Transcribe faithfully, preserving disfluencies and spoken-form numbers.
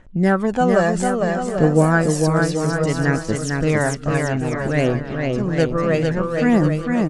Nevertheless, Nevertheless the wise sorceress did not despair of finding a way to liberate her friend.